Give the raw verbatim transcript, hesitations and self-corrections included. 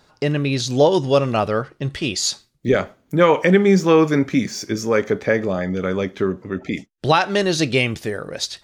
enemies loathe one another in peace. Yeah. No, enemies loathe in peace is like a tagline that I like to repeat. Blattman is a game theorist.